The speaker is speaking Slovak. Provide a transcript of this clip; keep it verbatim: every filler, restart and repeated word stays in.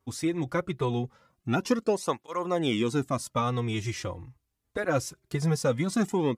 siedmu kapitolu načrtol som porovnanie Jozefa s pánom Ježišom. Teraz, keď sme sa v Jozefovom